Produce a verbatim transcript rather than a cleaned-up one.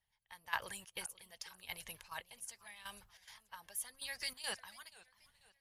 And that link is in the Tell Me Anything Pod Instagram. Um, but send me your good news. I want to